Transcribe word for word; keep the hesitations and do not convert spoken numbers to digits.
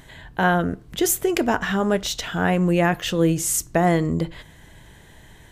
Um, just think about how much time we actually spend